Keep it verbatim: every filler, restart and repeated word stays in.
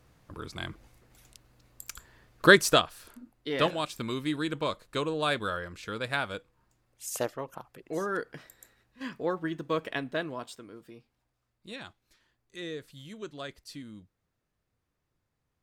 remember his name. Great stuff. Yeah. Don't watch the movie. Read a book. Go to the library. I'm sure they have it. Several copies. Or, or read the book and then watch the movie. Yeah. If you would like to